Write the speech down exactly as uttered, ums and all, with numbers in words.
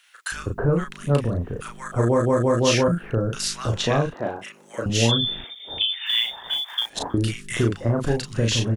A coat or blanket, a worn, worn, worn, worn shirt, a slouch hat, and worn to give ample ventilation.